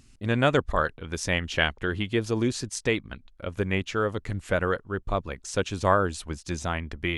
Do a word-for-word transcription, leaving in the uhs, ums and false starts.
In another part of the same chapter, he gives a lucid statement of the nature of a confederate republic such as ours was designed to be.